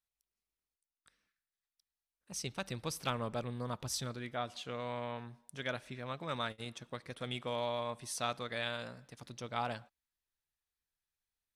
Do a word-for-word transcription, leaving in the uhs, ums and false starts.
Eh sì, infatti è un po' strano per un non appassionato di calcio giocare a FIFA, ma come mai? C'è qualche tuo amico fissato che ti ha fatto giocare?